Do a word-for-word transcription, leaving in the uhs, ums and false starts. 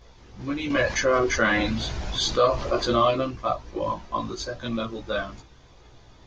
Many Metro trains stop at an island platform on the second level down.